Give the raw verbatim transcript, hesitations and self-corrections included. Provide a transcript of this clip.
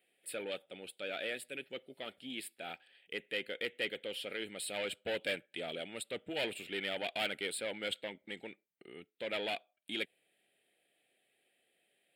luottamusta, ja eihän sitä nyt voi kukaan kiistää, etteikö, etteikö tuossa ryhmässä olisi potentiaalia. Mun mielestä toi puolustuslinja on ainakin, se on myös ton, niin kuin, todella il...